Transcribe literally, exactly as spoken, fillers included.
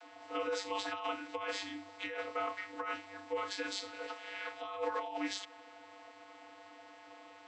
Uh, that's the most common advice you get about writing your books is that uh, we're always